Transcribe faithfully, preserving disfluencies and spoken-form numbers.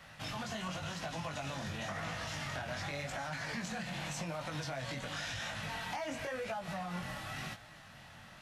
¿Cómo estáis vosotros? Se está comportando muy bien. La verdad es que está siendo bastante suavecito. Este es mi campeón.